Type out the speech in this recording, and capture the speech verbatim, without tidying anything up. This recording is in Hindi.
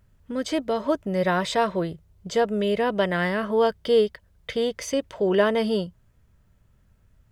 मुझे बहुत निराशा हुई जब मेरा बनाया हुआ केक ठीक से फूला नहीं।